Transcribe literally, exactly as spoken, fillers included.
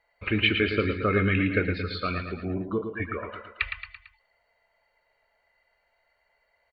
Principessa Vittoria Melita di Sassonia-Coburgo e Gotha.